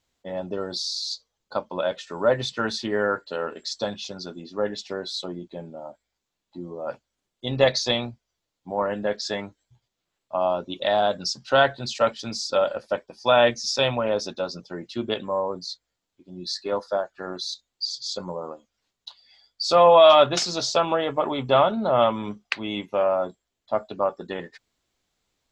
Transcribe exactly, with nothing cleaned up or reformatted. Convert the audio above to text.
And there's a couple of extra registers here to extensions of these registers, so you can uh, do uh, indexing, more indexing. Uh, the add and subtract instructions uh, affect the flags the same way as it does in thirty-two bit modes. You can use scale factors similarly. So uh, this is a summary of what we've done. Um, we've uh, talked about the data